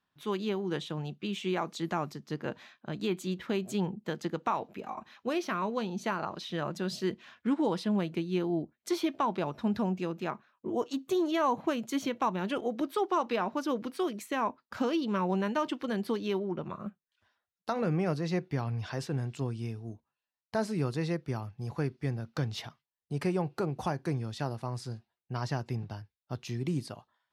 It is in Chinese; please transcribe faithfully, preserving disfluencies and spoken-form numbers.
做业务的时候你必须要知道这这个呃业绩推进的这个报表。我也想要问一下老师哦，就是如果我身为一个业务，这些报表通通丢掉，我一定要会这些报表，就我不做报表或者我不做 Excel 可以吗？我难道就不能做业务了吗？当然没有这些表你还是能做业务，但是有这些表你会变得更强，你可以用更快更有效的方式拿下订单。啊，举个例子哦，